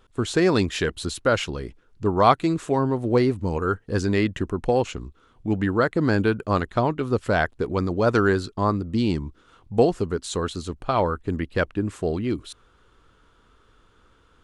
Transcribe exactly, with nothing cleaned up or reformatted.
For sailing ships especially, the rocking form of wave motor as an aid to propulsion will be recommended on account of the fact that when the weather is on the beam, both of its sources of power can be kept in full use.